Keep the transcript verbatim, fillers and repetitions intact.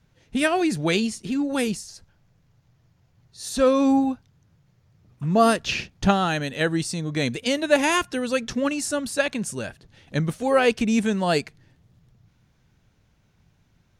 He always wastes, he wastes so much time in every single game. The end of the half, there was like twenty-some seconds left. And before I could even, like,